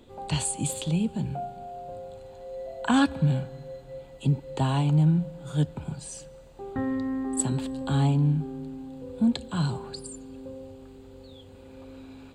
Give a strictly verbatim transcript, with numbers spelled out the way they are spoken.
Das ist Leben. Atme in deinem Rhythmus. Sanft ein und aus.